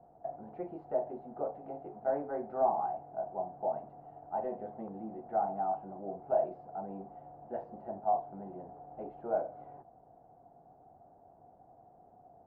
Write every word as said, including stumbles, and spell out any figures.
The tricky step is you've got to get it very, very dry at one point. I don't just mean leave it drying out in a warm place, I mean less than ten parts per million H two O.